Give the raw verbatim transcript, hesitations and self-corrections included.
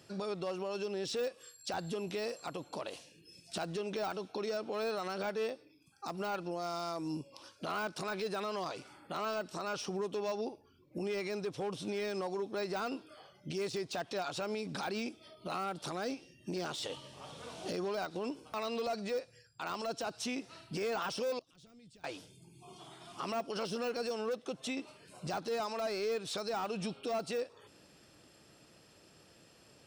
একভাবে দশ বারো জন এসে চারজনকে আটক করে। চারজনকে আটক করিয়ার পরে রানাঘাটে আপনার রানাঘাট থানাকে জানানো হয়। রানাঘাট থানার সুব্রতবাবু উনি এখান থেকে ফোর্স নিয়ে নগরুকরায় যান, গিয়ে সেই চারটে আসামি গাড়ি রানাঘাট থানায় নিয়ে আসে। এই বলে এখন আনন্দ লাগছে। আর আমরা চাচ্ছি যে এর আসল আসামি চাই। আমরা প্রশাসনের কাছে অনুরোধ করছি যাতে আমরা এর সাথে আরও যুক্ত আছে